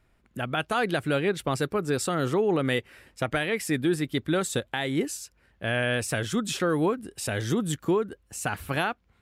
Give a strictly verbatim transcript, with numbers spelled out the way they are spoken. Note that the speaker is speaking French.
La bataille de la Floride, je pensais pas dire ça un jour, là, mais ça paraît que ces deux équipes-là se haïssent. Euh, ça joue du Sherwood, ça joue du coude, ça frappe.